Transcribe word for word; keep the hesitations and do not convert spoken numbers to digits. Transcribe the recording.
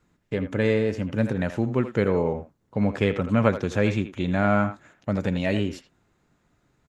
Siempre, siempre entrené fútbol, pero como que de pronto me faltó esa disciplina cuando tenía diez.